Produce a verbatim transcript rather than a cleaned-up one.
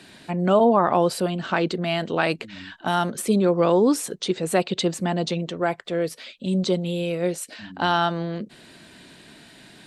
I know are also in high demand, like mm. um, senior roles, chief executives, managing directors, engineers, mm. um,